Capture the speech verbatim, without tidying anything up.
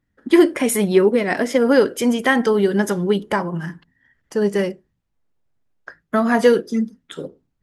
就会开始油回来，而且会有煎鸡蛋都有那种味道嘛，对不对？然后他就这样做。